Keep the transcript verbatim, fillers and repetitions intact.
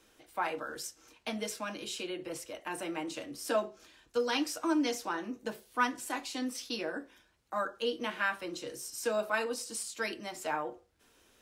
fibers. And this one is shaded biscuit, as I mentioned. So the lengths on this one, the front sections here are eight and a half inches. So if I was to straighten this out,